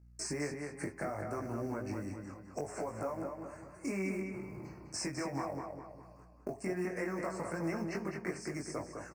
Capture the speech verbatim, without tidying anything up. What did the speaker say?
Você ficar dando uma de o fodão e se deu mal. Porque ele, ele não está sofrendo nenhum tipo de perseguição.